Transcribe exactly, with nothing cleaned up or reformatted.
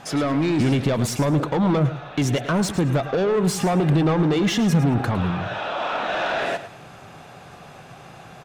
Unity of Islamic Ummah is the aspect that all Islamic denominations have in common.